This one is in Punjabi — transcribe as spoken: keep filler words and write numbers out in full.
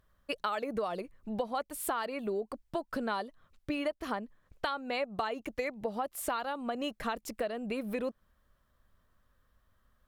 ਆਲੇ ਦੁਆਲੇ ਬਹੁਤ ਸਾਰੇ ਲੋਕ ਭੁੱਖ ਨਾਲ ਪੀੜਤ ਹਨ ਤਾਂ ਮੈਂ ਬਾਈਕ 'ਤੇ ਬਹੁਤ ਸਾਰਾ ਮਨੀ ਖ਼ਰਚ ਕਰਨ ਦੇ ਵਿਰੁੱਧ